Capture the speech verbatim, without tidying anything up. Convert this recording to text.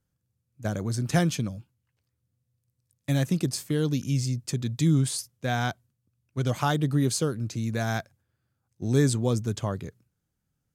that it was intentional. And I think it's fairly easy to deduce that with a high degree of certainty that Liz was the target.